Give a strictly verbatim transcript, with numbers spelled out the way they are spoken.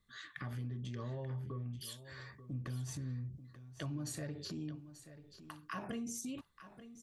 a venda de órgãos. Então, assim, é uma série que, a princípio,